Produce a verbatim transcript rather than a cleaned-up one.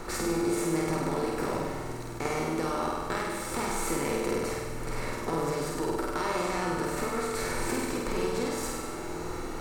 and it's metabolical, and uh, I'm fascinated of this book. I have the first fifty pages